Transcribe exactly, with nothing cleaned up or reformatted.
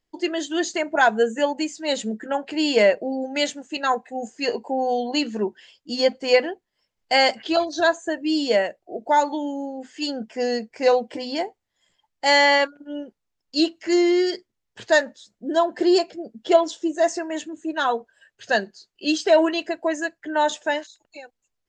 últimas duas temporadas ele disse mesmo que não queria o mesmo final que o, que o livro ia ter, uh, que ele já sabia qual o fim que, que ele queria, um, e que, portanto, não queria que, que eles fizessem o mesmo final. Portanto, isto é a única coisa que nós fãs sabemos.